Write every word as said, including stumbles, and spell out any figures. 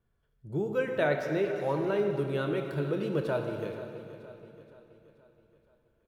Google tags ने online दुनिया में खलबली मचा दी है।